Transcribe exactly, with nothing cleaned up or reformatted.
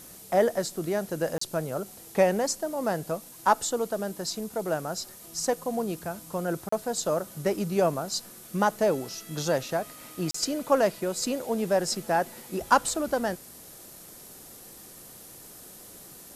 el estudiante de español que en este momento, absolutamente sin problemas, se comunica con el profesor de idiomas Mateusz Grzesiak y sin colegio, sin universidad y absolutamente